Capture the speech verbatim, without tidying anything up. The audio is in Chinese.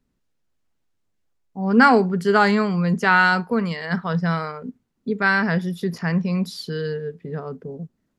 哦，那我不知道，因为我们家过年好像一般还是去餐厅吃比较多。